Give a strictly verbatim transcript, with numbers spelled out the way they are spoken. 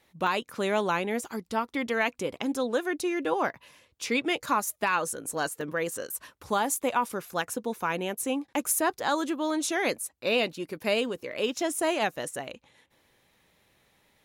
Byte Clear aligners are doctor-directed and delivered to your door. Treatment costs thousands less than braces. Plus, they offer flexible financing, accept eligible insurance, and you can pay with your H S A F S A.